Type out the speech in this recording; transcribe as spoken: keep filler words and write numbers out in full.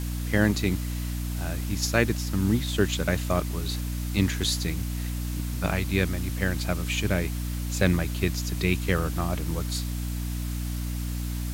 parenting, uh, he cited some research that I thought was interesting. The idea many parents have of should I send my kids to daycare or not, and what's